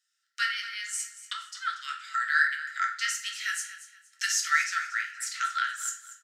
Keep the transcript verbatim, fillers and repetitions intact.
But it is often a lot harder in practice because the stories our brains tell us